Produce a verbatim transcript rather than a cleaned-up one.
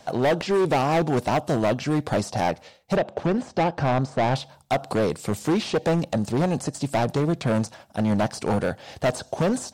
Luxury vibe without the luxury price tag. Hit up quince.com slash upgrade for free shipping and three sixty-five day returns on your next order. That's quince